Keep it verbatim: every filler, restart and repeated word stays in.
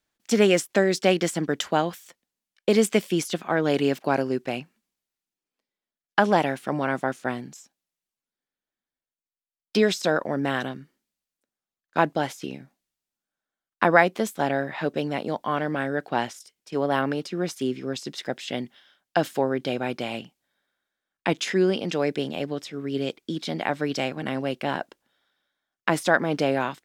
Today is Thursday, December twelfth. It is the Feast of Our Lady of Guadalupe. A letter from one of our friends. Dear Sir or Madam, God bless you. I write this letter hoping that you'll honor my request to allow me to receive your subscription of Forward Day by Day. I truly enjoy being able to read it each and every day when I wake up. I start my day off